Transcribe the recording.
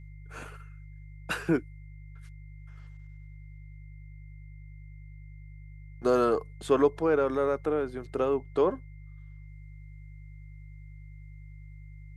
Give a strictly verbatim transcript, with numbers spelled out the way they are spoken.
No, no, no. Solo poder hablar a través de un traductor.